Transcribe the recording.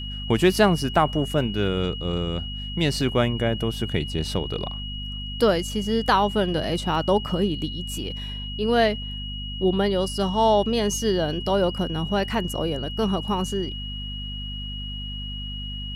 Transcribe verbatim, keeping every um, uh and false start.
我觉得这样子大部分的呃面试官应该都是可以接受的啦。对，其实大部分的 H R 都可以理解，因为我们有时候面试人都有可能会看走眼了，更何况是